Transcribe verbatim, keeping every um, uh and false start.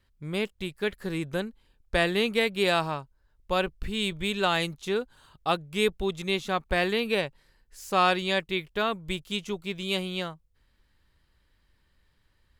में टिकट खरीदन पैह्‌लें गै गेआ हा पर फ्ही बी लाइना च अग्गें पुज्जने शा पैह्‌लें गै सारियां टिकटां बिकी चुकी दियां हियां।